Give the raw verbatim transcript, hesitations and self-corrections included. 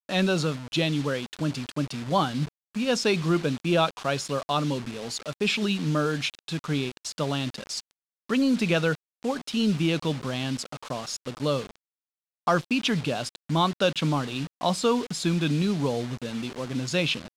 and as of January twenty twenty-one, P S A Group and Fiat Chrysler Automobiles officially merged to create Stellantis, bringing together fourteen vehicle brands across the globe. Our featured guest, Mamta Chamarty, also assumed a new role within the organization,